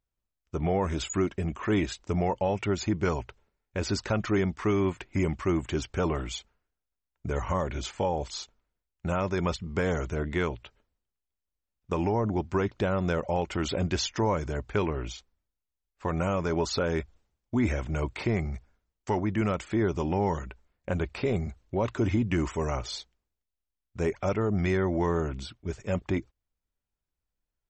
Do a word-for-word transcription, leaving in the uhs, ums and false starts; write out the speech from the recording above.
The more his fruit increased, the more altars he built. As his country improved, he improved his pillars. Their heart is false. Now they must bear their guilt. The Lord will break down their altars and destroy their pillars. For now they will say, "We have no king, for we do not fear the Lord, and a king, what could he do for us?" They utter mere words with empty